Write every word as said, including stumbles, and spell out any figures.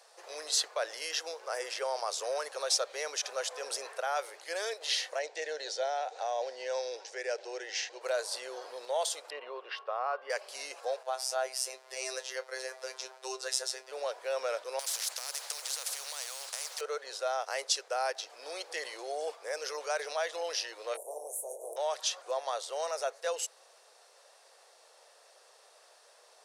Municipalismo na região amazônica. Nós sabemos que nós temos entraves grandes para interiorizar a União de Vereadores do Brasil no nosso interior do estado, e aqui vão passar aí centenas de representantes de todas as sessenta e uma câmaras do nosso estado. Então o desafio maior é interiorizar a entidade no interior, né, nos lugares mais longínquos. Nós vamos sair do norte do Amazonas até o sul.